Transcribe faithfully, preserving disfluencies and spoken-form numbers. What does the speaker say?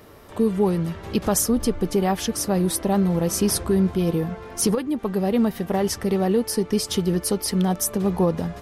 войны и, по сути, потерявших свою страну, Российскую империю. Сегодня поговорим о февральской революции тысяча девятьсот семнадцатого года.